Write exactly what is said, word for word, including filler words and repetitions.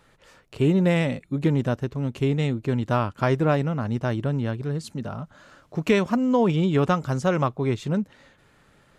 개인의 의견이다. 대통령 개인의 의견이다. 가이드라인은 아니다. 이런 이야기를 했습니다. 국회 환노위 여당 간사를 맡고 계시는